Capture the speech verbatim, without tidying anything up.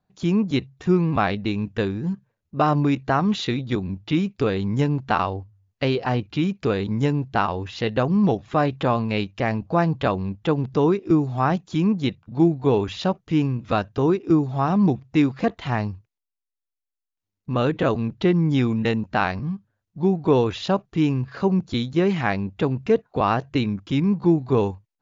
Chiến dịch thương mại điện tử. ba mươi tám Sử dụng trí tuệ nhân tạo. a i trí tuệ nhân tạo sẽ đóng một vai trò ngày càng quan trọng trong tối ưu hóa chiến dịch Google Shopping và tối ưu hóa mục tiêu khách hàng. Mở rộng trên nhiều nền tảng, Google Shopping không chỉ giới hạn trong kết quả tìm kiếm Google.